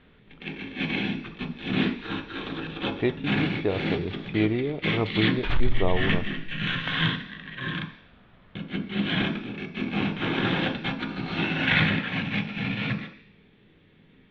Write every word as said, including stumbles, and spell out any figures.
пятидесятая серия «Рабыня Изаура».